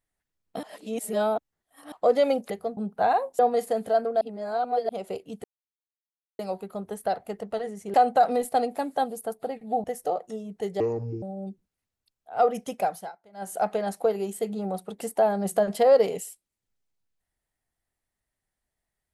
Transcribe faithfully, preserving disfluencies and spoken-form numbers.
Ay, sí, ah. Oye, me te contar, pero me está entrando una y me da mal jefe y te tengo que contestar. ¿Qué te parece? Si canta, me están encantando estas preguntas esto, y te llamo ahorita, o sea, apenas, apenas cuelgue y seguimos porque están, están chéveres.